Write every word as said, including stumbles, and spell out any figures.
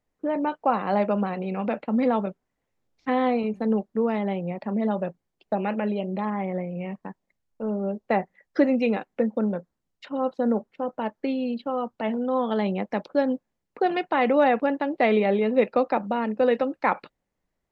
เพื่อนมากกว่าอะไรประมาณนี้เนาะแบบทำให้เราแบบใช่สนุกด้วยอะไรอย่างเงี้ยทำให้เราแบบสามารถมาเรียนได้อะไรอย่างเงี้ยค่ะเออแต่คือจริงๆอ่ะเป็นคนแบบชอบสนุกชอบปาร์ตี้ชอบไปข้างนอกอะไรอย่างเงี้ยแต่เพื่อนเพื่อนไม่ไปด้วยเพื่อนตั้งใจเรียนเรียนเสร็จก็กลับบ้านก็เลยต้องกลับ